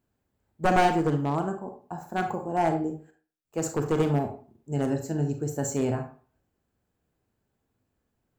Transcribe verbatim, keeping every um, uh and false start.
Da Mario del Monaco a Franco Corelli, che ascolteremo nella versione di questa sera.